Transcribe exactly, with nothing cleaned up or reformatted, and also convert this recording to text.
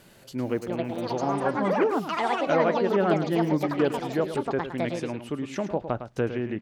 Qui nous répond bonjour André. Bonjour. Alors acquérir un bien immobilier à plusieurs peut être une excellente solution pour partager les